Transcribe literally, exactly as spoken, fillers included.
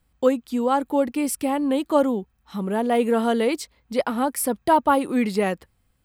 ओहि QR कोडकेँ scan नहि करू। हमरा लागि रहल अछि जे अहाँक सबटा पाइ उड़ि जायत।